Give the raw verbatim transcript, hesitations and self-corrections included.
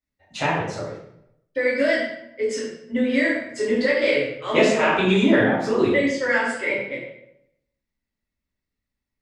Chatted, sorry. Very good. It's a new year. It's a new decade. All Yes, is well. happy New Year, absolutely. Thanks for asking.